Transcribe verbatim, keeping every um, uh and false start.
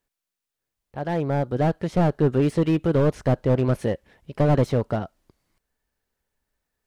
ただいまブラックシャーク ブイスリー プロを使っております。いかがでしょうか。